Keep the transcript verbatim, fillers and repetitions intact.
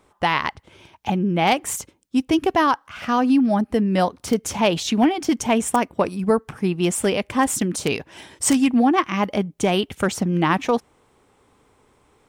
that. And next, you think about how you want the milk to taste. You want it to taste like what you were previously accustomed to. So you'd want to add a date for some natural